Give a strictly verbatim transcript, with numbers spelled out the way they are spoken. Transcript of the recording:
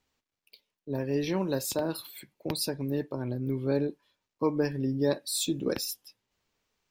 La région de la Sarre fut concernée par la nouvelle Oberliga Südwest.